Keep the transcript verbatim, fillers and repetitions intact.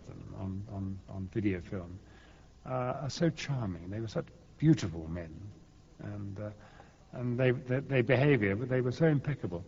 them on, on, on video film uh, are so charming. They were such beautiful men, and uh, and they, they, their behaviour, but they were so impeccable.